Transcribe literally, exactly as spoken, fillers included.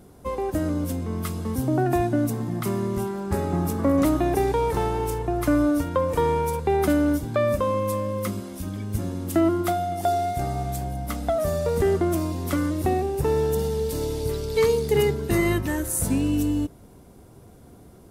Entre pedacinhos